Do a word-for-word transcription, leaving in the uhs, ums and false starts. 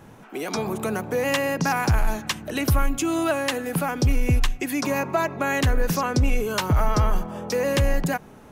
Me and mom was gonna pay back. Elephant you, elephant me. If you get bad mind, I will for me. Uh uh.